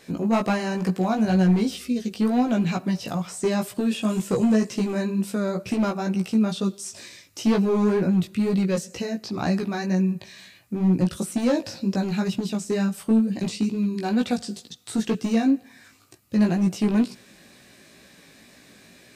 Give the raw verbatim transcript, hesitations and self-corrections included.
in Oberbayern geboren, in einer Milchviehregion, und habe mich auch sehr früh schon für Umweltthemen, für Klimawandel, Klimaschutz, Tierwohl und Biodiversität im Allgemeinen ähm, interessiert. Und dann habe ich mich auch sehr früh entschieden, Landwirtschaft zu, zu studieren. Bin dann an die T U München